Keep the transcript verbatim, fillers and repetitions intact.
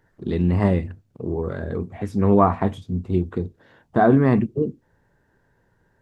للنهاية، وبحيث إن هو حياته تنتهي وكده. فقبل ما يهاجموه